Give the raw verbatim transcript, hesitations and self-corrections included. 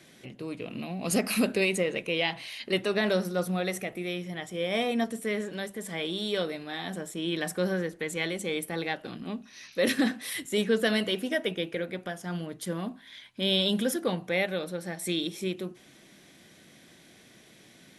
el tuyo, ¿no? O sea, como tú dices, de que ya le tocan los, los muebles que a ti te dicen así, hey, no te estés, no estés ahí o demás, así, las cosas especiales y ahí está el gato, ¿no? Pero sí, justamente, y fíjate que creo que pasa mucho, eh, incluso con perros, o sea, sí, sí, tú